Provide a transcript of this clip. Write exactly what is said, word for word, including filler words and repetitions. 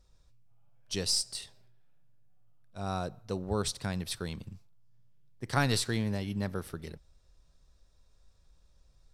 just uh, the worst kind of screaming. The kind of screaming that you never forget about.